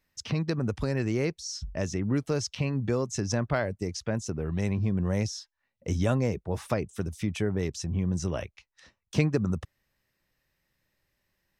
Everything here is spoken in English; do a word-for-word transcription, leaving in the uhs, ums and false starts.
Kingdom of the Planet of the Apes. As a ruthless king builds his empire at the expense of the remaining human race, a young ape will fight for the future of apes and humans alike. Kingdom of the